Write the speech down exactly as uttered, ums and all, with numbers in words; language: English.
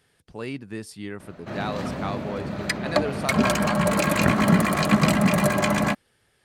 played this year for the Dallas Cowboys. And then there was talk about